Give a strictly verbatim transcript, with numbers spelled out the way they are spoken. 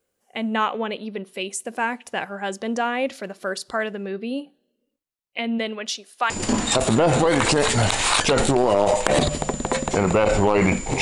and not want to even face the fact that her husband died for the first part of the movie. And then when she finally... That's the best way to check, check the oil, and the best way to